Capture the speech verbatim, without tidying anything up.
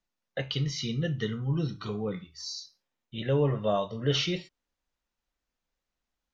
Akken i s-yenna Dda Lmulud deg wawal-is: Yella walebɛaḍ ulac-it.